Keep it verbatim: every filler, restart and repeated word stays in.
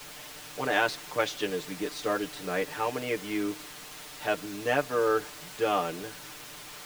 I want to ask a question as we get started tonight. How many of you have never done